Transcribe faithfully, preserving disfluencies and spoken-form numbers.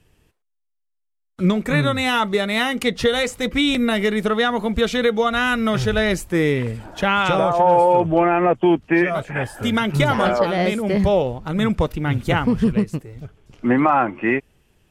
Non credo mm. ne abbia neanche Celeste Pin, che ritroviamo con piacere. Buon anno, Celeste. Ciao. Ciao, Ciao buon anno a tutti. Ciao, ti manchiamo Ciao, almeno un po', almeno un po' ti manchiamo, Celeste. Mi manchi?